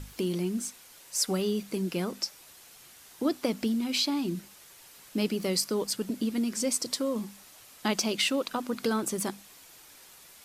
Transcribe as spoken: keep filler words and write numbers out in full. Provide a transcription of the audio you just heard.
feelings, swathed in guilt? Would there be no shame? Maybe those thoughts wouldn't even exist at all. I take short upward glances at...